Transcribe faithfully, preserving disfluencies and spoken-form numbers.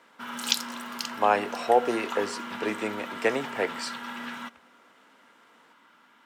My hobby is breeding guinea pigs.